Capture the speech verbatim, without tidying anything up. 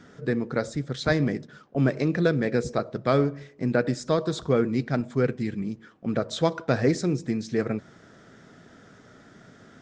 demokrasie versuim het om 'n enkele megastad te bou en dat die status quo nie kan voortduur nie, omdat swak behuisingsdienslewering